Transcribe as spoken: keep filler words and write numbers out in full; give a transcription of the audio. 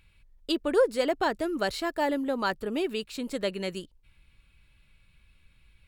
ఇప్పుడు జలపాతం వర్షాకాలంలో మాత్రమే వీక్షించదగినది.